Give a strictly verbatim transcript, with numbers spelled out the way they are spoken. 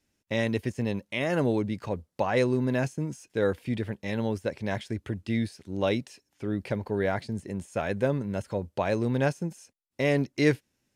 And if it's in an animal, it would be called bioluminescence. There are a few different animals that can actually produce light through chemical reactions inside them, and that's called bioluminescence. And if